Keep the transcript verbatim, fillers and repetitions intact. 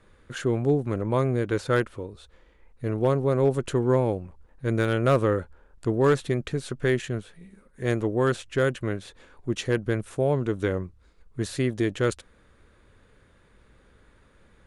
actual movement among the disciples, and one went over to Rome, and then another, the worst anticipations and the worst judgments which had been formed of them received their just